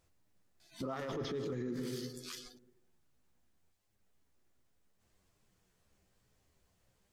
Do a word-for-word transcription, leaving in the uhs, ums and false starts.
راح ياخد فكره كده.